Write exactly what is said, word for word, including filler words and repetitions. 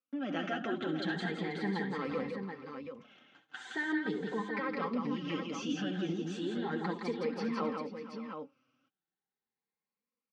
因為大家都做詳細嘅新聞內容。三名國家黨議員辭去原始內閣職位之後，